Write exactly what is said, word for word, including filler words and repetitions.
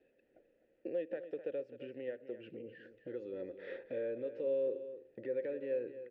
No i tak to teraz brzmi, jak to brzmi. Rozumiem. No to generalnie